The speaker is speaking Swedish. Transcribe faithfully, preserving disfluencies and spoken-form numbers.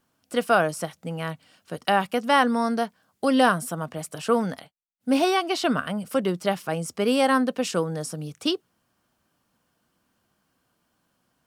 bättre förutsättningar för ett ökat välmående och lönsamma prestationer. Med Hej Engagemang får du träffa inspirerande personer som ger tips